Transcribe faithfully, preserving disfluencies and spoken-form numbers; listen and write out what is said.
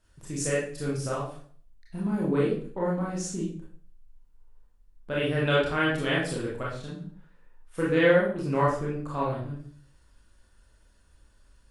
He said to himself, "Am I awake or am I asleep?" But he had no time to answer the question, for there was North Wind calling him.